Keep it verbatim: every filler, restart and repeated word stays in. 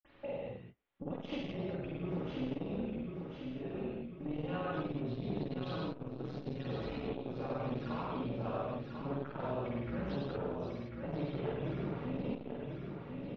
And what you think of people for you, the analogy he was using, if someone was listening to a tape without him talking about what called the principles, and they get a beautiful thing.